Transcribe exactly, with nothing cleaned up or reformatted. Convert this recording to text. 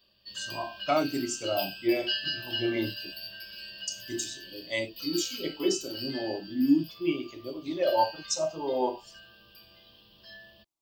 Ci sono tanti ristoranti, eh, ovviamente, che ci sono etnici e questo è uno degli ultimi che devo dire ho apprezzato